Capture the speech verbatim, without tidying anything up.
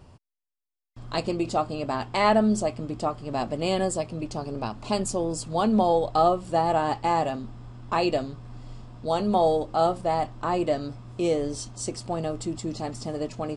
I can be talking about atoms, I can be talking about bananas, I can be talking about pencils. One mole of that uh, atom, item, one mole of that item is six point zero two two times ten to the twenty-fifth